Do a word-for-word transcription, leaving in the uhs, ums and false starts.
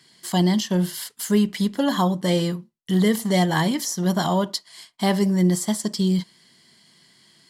financial f- free people, how they live their lives without having the necessity